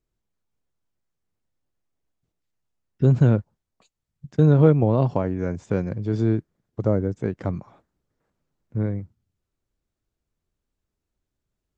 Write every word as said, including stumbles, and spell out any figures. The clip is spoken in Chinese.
真的真的会磨到怀疑人生呢，就是我到底在这里干嘛？对，